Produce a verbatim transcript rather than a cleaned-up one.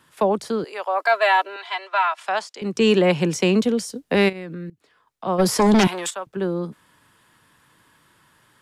fortid i rockerverdenen. Han var først en del af Hells Angels, øh, og siden er han jo så blevet